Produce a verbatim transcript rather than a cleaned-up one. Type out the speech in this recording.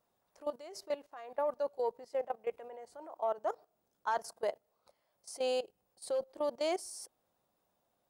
Through this we will find out the coefficient of determination or the R square. See, so through this